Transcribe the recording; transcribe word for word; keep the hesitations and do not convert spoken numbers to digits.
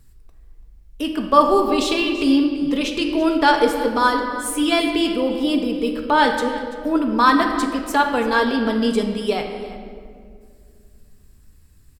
इक बहु विशेई टीम द्रिश्टीकोण दा इस्तेमाल सीऐल्लपी रोगियें दी दिक्खभाल च हून मानक चकित्सा प्रणाली मन्नी जंदी ऐ।